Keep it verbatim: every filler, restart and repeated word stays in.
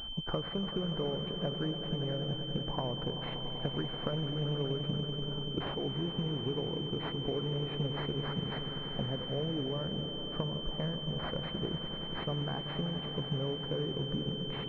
A custom to indulge every tenure in politics, every frenzy in religion, the soldiers knew little of the subordination of citizens, and had only learned, from apparent necessity, some maxims of military obedience.